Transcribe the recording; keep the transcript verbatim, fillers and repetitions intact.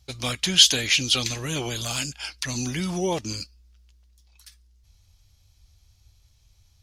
Served by two stations on the railway line from Leeuwarden.